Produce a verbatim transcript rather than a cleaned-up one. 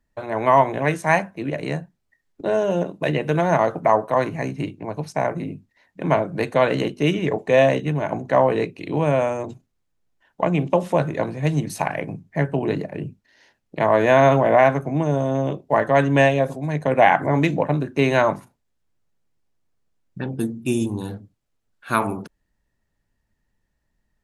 Ngào ngon vẫn lấy xác kiểu vậy á. Nó, bởi vậy tôi nói rồi, khúc đầu coi thì hay thiệt, nhưng mà khúc sau thì nếu mà để coi để giải trí thì ok, chứ mà ông coi để kiểu ờ, quá nghiêm túc á, thì ông sẽ thấy nhiều sạn, theo tôi là vậy. Rồi ờ, ngoài ra tôi cũng ờ, ngoài coi anime ra tôi cũng hay coi rạp, nó không biết bộ Thám Tử Kiên không? Thám Tử Kiên hả? Không.